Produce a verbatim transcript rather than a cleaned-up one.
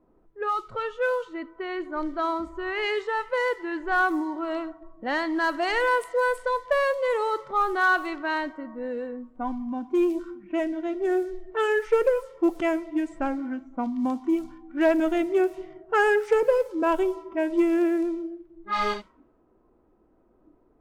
L'autre jour j'étais en danse et j'avais deux amoureux. L'un avait la soixantaine et l'autre en avait vingt-deux. Sans mentir, j'aimerais mieux un jeune fou qu'un vieux sage. Sans mentir, j'aimerais mieux un jeune mari qu'un vieux.